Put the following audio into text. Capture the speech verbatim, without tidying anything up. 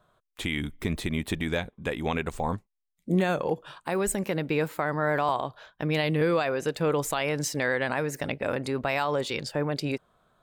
to continue to do that, that you wanted to farm? No, I wasn't going to be a farmer at all. I mean, I knew I was a total science nerd and I was going to go and do biology. And so I went to